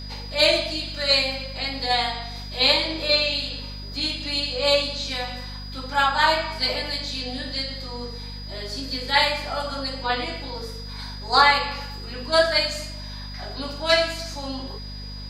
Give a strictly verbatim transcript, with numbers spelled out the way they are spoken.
A T P and uh, N A D P H to provide the energy needed to uh, synthesize organic molecules like glucose, uh, glucose from